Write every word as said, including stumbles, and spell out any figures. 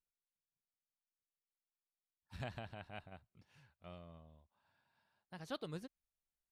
うん。なんかちょっとむず